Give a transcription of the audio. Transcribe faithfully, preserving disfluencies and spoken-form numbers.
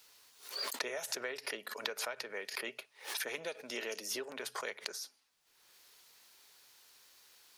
Der Erste Weltkrieg und der Zweite Weltkrieg verhinderten die Realisierung des Projektes.